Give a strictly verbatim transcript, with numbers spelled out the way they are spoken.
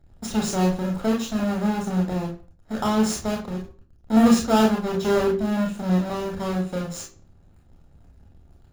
herself and crouched on her heels in the bed. Her eyes sparkled. Indescribable joy beamed from her melancholy face.